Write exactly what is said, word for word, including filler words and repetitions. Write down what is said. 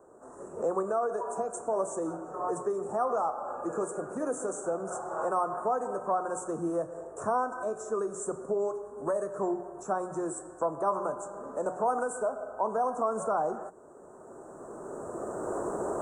And we know that tax policy is being held up because computer systems, and I'm quoting the Prime Minister here, can't actually support radical changes from government. And the Prime Minister, on Valentine's Day,